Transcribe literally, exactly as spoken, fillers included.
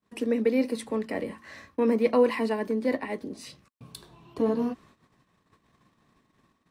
المهبليه اللي كتكون كارهه. المهم هذه اول حاجه غادي ندير، عاد نجي.